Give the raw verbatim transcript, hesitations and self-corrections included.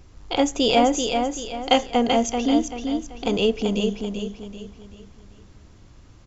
S T S, F M S P, and A P D.